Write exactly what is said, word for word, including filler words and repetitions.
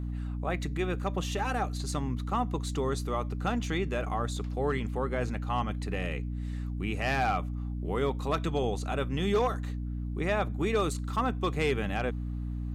I'd like to give a couple shout outs to some comic book stores throughout the country that are supporting Four Guys in a Comic today. We have Royal Collectibles out of New York. We have Guido's Comic Book Haven out of